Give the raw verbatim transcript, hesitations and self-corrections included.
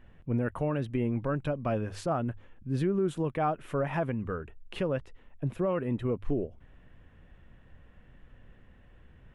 When their corn is being burnt up by the sun, the Zulus look out for a heaven bird, kill it, and throw it into a pool.